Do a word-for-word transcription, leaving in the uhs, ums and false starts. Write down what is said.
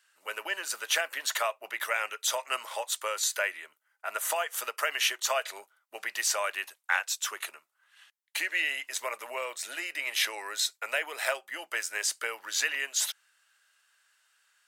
when the winners of the Champions Cup will be crowned at Tottenham Hotspur Stadium, and the fight for the Premiership title will be decided at Twickenham. Q B E is one of the world's leading insurers, and they will help your business build resilience